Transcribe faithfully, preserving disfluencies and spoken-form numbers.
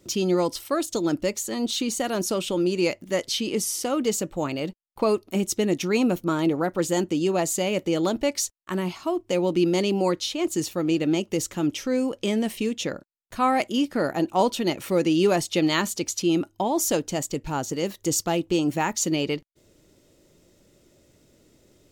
eighteen-year-old's first Olympics, and she said on social media that she is so disappointed. Quote, "It's been a dream of mine to represent the U S A at the Olympics, and I hope there will be many more chances for me to make this come true in the future." Kara Eker, an alternate for the U S gymnastics team, also tested positive despite being vaccinated.